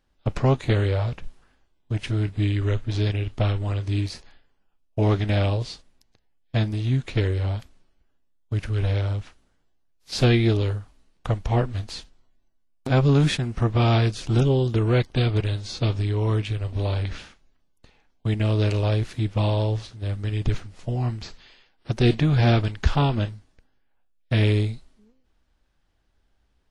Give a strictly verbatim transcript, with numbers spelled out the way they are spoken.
a prokaryote, which would be represented by one of these organelles, and the eukaryote, which would have cellular compartments. Evolution provides little direct evidence of the origin of life. We know that life evolves and there are many different forms, but they do have in common a